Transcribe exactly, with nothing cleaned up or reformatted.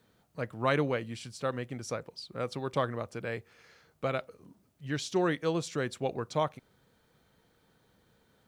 Like right away, you should start making disciples. That's what we're talking about today. But uh, your story illustrates what we're talking about.